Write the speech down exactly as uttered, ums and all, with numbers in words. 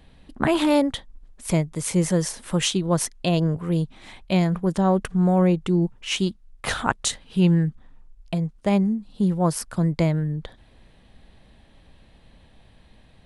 "My hand," said the scissors, for she was angry, and without more ado she cut him, and then he was condemned.